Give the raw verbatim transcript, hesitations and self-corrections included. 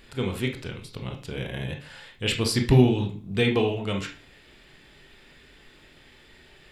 גם הוויקטים, זאת אומרת, יש פה סיפור די ברור גם